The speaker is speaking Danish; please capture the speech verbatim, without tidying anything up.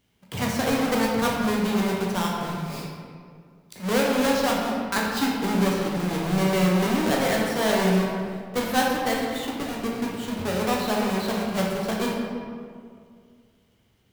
kan så ikke den her kamp med de her betragtning. Noget mere så aktivt udvikling, men nu er det altså øh, den første danske Superliga-klub supporter, som, som kaster sig ind